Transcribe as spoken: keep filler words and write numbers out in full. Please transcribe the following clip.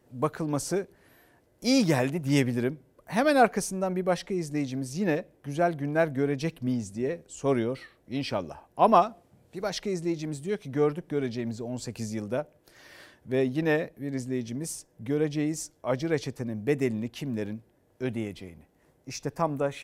bakılması iyi geldi diyebilirim. Hemen arkasından bir başka izleyicimiz yine güzel günler görecek miyiz diye soruyor. İnşallah. Ama bir başka izleyicimiz diyor ki gördük göreceğimizi on sekiz yılda. Ve yine bir izleyicimiz göreceğiz acı reçetenin bedelini kimlerin ödeyeceğini. İşte tam da